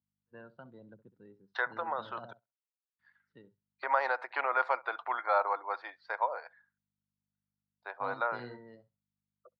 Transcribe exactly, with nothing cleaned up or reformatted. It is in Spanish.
dedos también, lo que tú dices. ¿Cierto, Masud? Sí. Que imagínate que a uno le falta el pulgar o algo así, se jode. Se jode la vida.